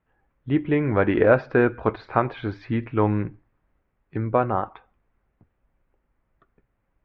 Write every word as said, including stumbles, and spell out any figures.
Liebling war die erste protestantische Siedlung im Banat.